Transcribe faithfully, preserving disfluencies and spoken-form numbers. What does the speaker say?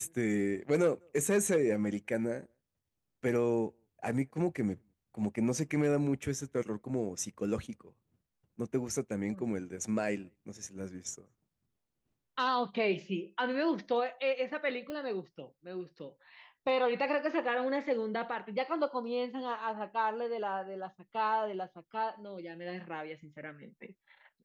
Este, bueno, esa es eh, americana, pero a mí como que me, como que no sé qué me da mucho ese terror como psicológico. ¿No te gusta también como el de Smile? No sé si la has visto. Ah, ok, sí. A mí me gustó, eh, esa película me gustó, me gustó. Pero ahorita creo que sacaron una segunda parte. Ya cuando comienzan a, a sacarle de la, de la sacada, de la sacada, no, ya me da rabia, sinceramente.